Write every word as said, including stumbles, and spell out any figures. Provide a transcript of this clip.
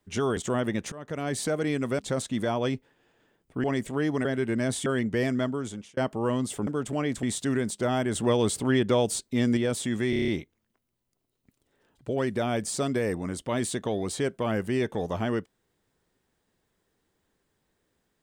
Jurors driving a truck on I seventy in event Tusky Valley. three twenty-three when granted an S U carrying band members and chaperones from number twenty students died, as well as three adults in the S U V. A boy died Sunday when his bicycle was hit by a vehicle. The highway